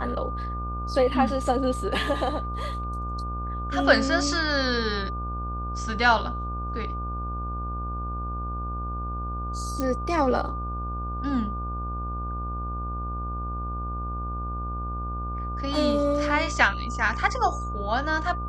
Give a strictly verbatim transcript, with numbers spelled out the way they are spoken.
三楼，所以他是生是死。嗯、他本身是死掉了，对，死掉了。嗯，可以猜想一下，他这个活呢，他